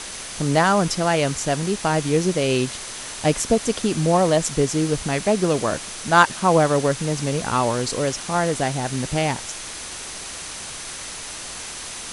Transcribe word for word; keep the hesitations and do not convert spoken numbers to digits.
From now until I am seventy-five years of age, I expect to keep more or less busy with my regular work, not, however, working as many hours or as hard as I have in the past.